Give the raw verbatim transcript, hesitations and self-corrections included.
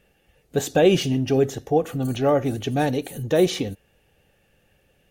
Vespasian enjoyed support from the majority of the Germanic and Dacian.